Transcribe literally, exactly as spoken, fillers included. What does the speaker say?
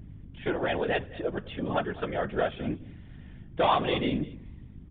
should have ran with, had over two hundred some yards rushing, dominating.